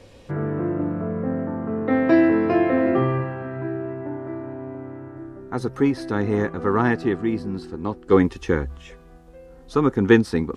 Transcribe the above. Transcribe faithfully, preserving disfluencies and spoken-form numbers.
As a priest, I hear a variety of reasons for not going to church. Some are convincing, but